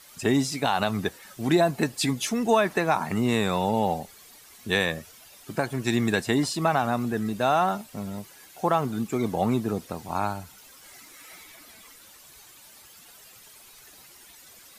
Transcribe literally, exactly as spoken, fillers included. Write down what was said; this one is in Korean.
제이 씨가 안 하면 돼. 우리한테 지금 충고할 때가 아니에요. 예. 부탁 좀 드립니다. 제이 씨만 안 하면 됩니다. 어, 코랑 눈 쪽에 멍이 들었다고. 아.